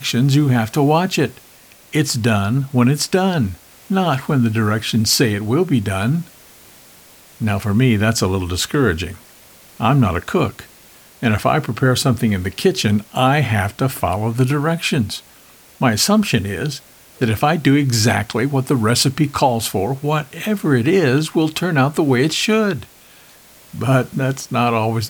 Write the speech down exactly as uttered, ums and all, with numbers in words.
directions, you have to watch it. It's done when it's done, not when the directions say it will be done. Now for me, that's a little discouraging. I'm not a cook, and if I prepare something in the kitchen, I have to follow the directions. My assumption is that if I do exactly what the recipe calls for, whatever it is will turn out the way it should. But that's not always